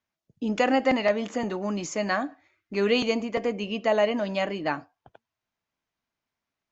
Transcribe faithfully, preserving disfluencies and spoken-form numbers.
Interneten erabiltzen dugun izena geure identitate digitalaren oinarri da.